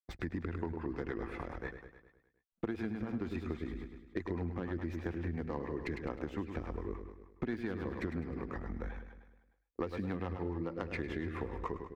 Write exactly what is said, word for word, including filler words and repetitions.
Spedì per concludere l'affare, presentandosi così e con un paio di sterline d'oro gettate sul tavolo, prese alloggio nella locanda. La signora Hall accese il fuoco